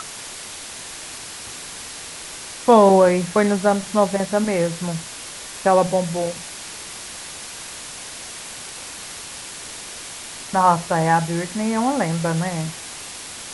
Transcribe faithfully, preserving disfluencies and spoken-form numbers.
Foi, foi nos anos noventa mesmo que ela bombou. Nossa, é, a Britney é uma lenda, né?